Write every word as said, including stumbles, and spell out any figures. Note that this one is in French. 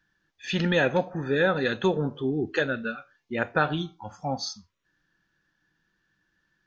Filmé à Vancouver et à Toronto au Canada et à Paris en France.